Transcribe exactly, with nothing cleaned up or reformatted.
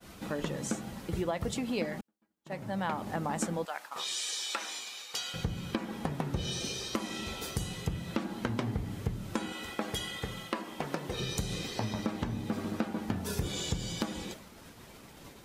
purchase. If you like what you hear, check them out at my symbol dot com.